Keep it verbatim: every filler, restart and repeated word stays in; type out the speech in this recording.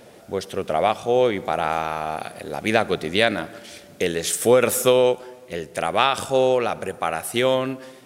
vuestro trabajo y para la vida cotidiana. El esfuerzo, el trabajo, la preparación